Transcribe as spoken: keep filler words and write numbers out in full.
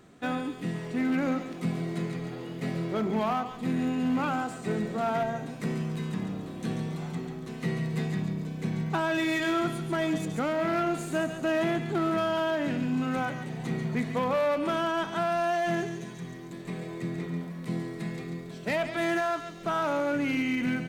To look, but what to my surprise, a little space girl sat there crying right before my eyes, stepping up a little